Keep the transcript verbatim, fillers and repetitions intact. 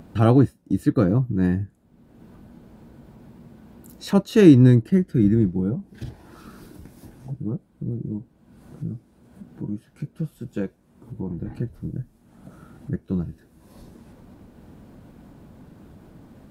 잘하고 있, 있을 거예요. 네. 셔츠에 있는 캐릭터 이름이 뭐예요? 뭐야? 이거 이거 이거 모르겠어. 캡터스 잭 그건데 캐릭터인데 맥도날드.